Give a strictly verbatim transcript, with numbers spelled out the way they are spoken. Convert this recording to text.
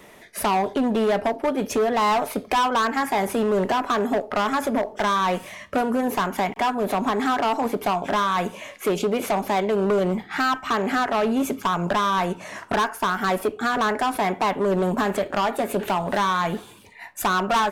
สองอินเดียพบผู้ติดเชื้อแล้ว สิบเก้าล้านห้าแสนสี่หมื่นเก้าพันหกร้อยห้าสิบหก รายเพิ่มขึ้น สามแสนเก้าหมื่นสองพันห้าร้อยหกสิบสอง รายเสียชีวิต สองแสนหนึ่งหมื่นห้าพันห้าร้อยยี่สิบสาม รายรักษาหาย สิบห้าล้านเก้าแสนแปดหมื่นหนึ่งพันเจ็ดร้อยเจ็ดสิบสอง รายสามบรา